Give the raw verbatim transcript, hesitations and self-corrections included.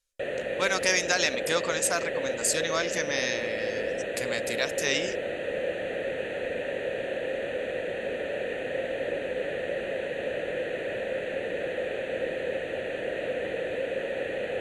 Bueno, Kevin, dale, me quedo con esa recomendación igual que me, que me tiraste ahí.